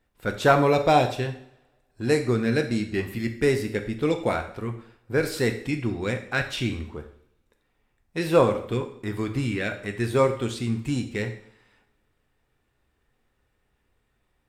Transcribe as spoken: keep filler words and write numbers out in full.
Facciamo la pace? Leggo nella Bibbia in Filippesi capitolo quattro, versetti due a cinque. Esorto Evodia ed esorto Sintiche